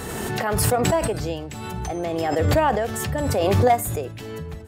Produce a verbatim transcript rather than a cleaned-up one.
comes from packaging, and many other products contain plastic.